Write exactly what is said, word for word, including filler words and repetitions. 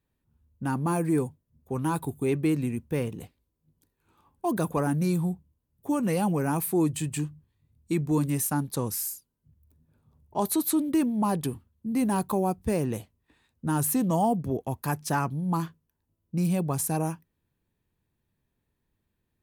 na Mario kwụ n'akụkụ ebe eliri Pele. Ọ gakwara n'ihu kwuo na ya nwere afọ ojuju ịbụ onye Santos. Ọtụtụ ndị mmadụ ndị na-akọwa Pele na-asị na ọ bụ ọkacha mma n'ihe gbasara